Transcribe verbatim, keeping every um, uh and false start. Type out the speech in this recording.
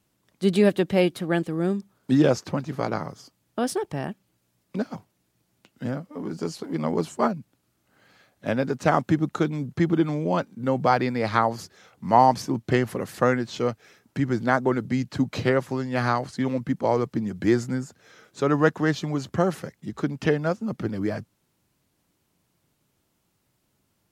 Did you have to pay to rent the room? Yes, twenty-five dollars. Oh, it's not bad. No. Yeah, it was just, you know, it was fun. And at the time, people couldn't, people didn't want nobody in their house. Mom still paying for the furniture. People's not going to be too careful in your house. You don't want people all up in your business. So the recreation was perfect. You couldn't tear nothing up in there. We had